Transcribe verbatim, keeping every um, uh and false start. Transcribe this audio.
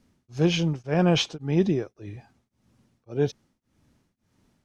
The vision vanished immediately, but it